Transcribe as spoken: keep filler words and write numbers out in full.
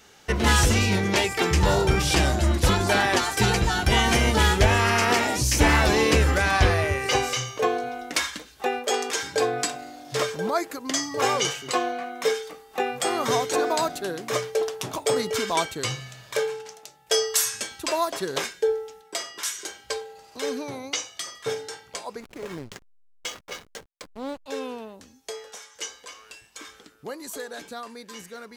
Let me see you make a motion to that tune, and then you rise, Sally, rise. Make a motion. Oh, Timothy. Call me Timothy. Timothy. Mm-hmm. I'll be kidding. Mm-mm. When you say that town meeting's gonna be